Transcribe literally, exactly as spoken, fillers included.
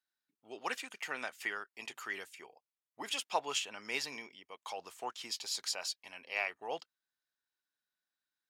Well, what if you could turn that fear into creative fuel? We've just published an amazing new ebook called The Four Keys to Success in an A I World.